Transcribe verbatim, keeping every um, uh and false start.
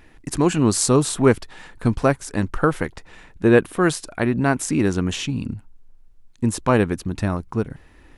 Its motion was so swift, complex, and perfect that at first I did not see it as a machine, in spite of its metallic glitter.